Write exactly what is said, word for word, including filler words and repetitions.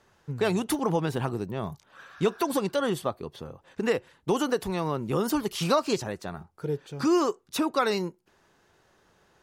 그냥 음. 유튜브로 보면서 하거든요. 역동성이 떨어질 수밖에 없어요. 근데 노 전 대통령은 연설도 기가 막히게 잘했잖아. 그랬죠. 그 체육관에